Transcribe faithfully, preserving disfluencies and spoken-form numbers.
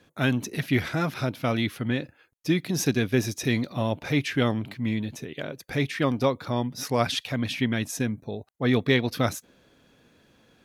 And if you have had value from it, do consider visiting our Patreon community at patreon.com slash chemistry made simple, where you'll be able to ask